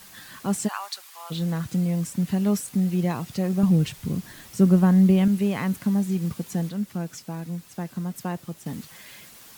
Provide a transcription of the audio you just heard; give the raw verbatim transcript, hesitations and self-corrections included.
aus der Autobranche nach den jüngsten Verlusten wieder auf der Überholspur. So gewannen B M W eins Komma sieben Prozent und Volkswagen zwei Komma zwei Prozent.